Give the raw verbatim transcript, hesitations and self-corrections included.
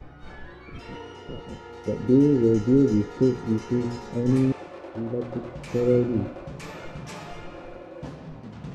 that they will deal with trade between any electrically